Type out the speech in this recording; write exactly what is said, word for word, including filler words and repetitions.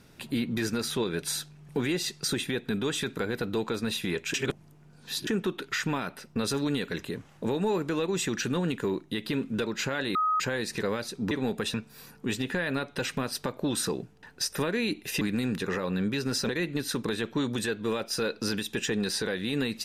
і бізнесовец. Увесь сусветны досвед пра гэта доказна сведчыць. Чым тут шмат, назову некалькі. Ва ўмовах Беларусі ў чыноўнікаў, якім даручалі чаюць кіраваць бурму пасля, узнікае надта шмат спакусаў. Ствары фірмным дзяржаўным бізнесам сярэдніцу, праз якую будзе адбывацца забеспячэнне сыравінай